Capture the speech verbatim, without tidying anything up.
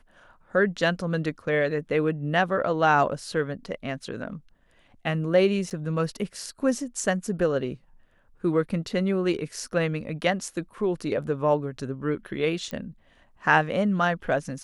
her gentlemen declare that they would never allow a servant to answer them, and ladies of the most exquisite sensibility, who were continually exclaiming against the cruelty of the vulgar to the brute creation, have in my presence